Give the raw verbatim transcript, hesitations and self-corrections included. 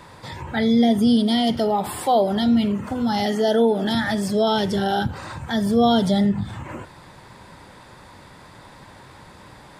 अल्लज़ीना यतवफ़्फ़ौना मिनकुम व यज़रूना अज़वाजा अज़वाजन